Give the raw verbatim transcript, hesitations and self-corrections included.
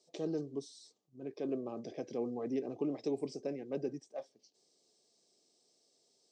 اتكلم بُص، عمّال أتكلم مع الدكاترة والمعيدين، أنا كل اللي محتاجه فرصة تانية، المادة دي تتقفّل.